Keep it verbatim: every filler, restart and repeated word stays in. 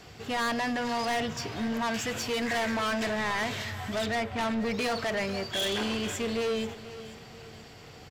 कि आनंद मोबाइल हमसे छीन रहा है, मांग रहा है, बोल रहा है कि हम वीडियो करेंगे, तो इसीलिए